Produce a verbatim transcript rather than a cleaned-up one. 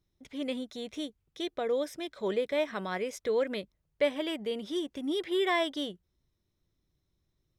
भी नहीं की थी कि पड़ोस में खोले गए हमारे स्टोर में पहले दिन ही इतनी भीड़ आएगी।